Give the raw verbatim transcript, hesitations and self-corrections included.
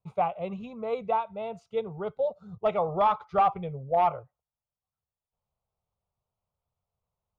fat, and he made that man's skin ripple like a rock dropping in water.